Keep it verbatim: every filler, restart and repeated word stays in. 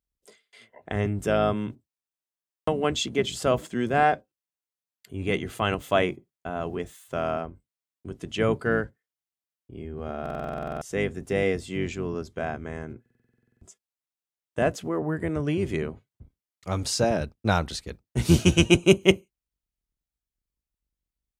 And um, once you get yourself through that, you get your final fight uh, with uh, with the Joker. You uh, save the day as usual as Batman. That's where we're going to leave you. I'm sad. No, I'm just kidding.